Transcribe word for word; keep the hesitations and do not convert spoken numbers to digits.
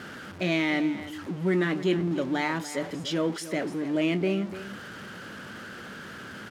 and we're not getting the laughs at the jokes that we're landing.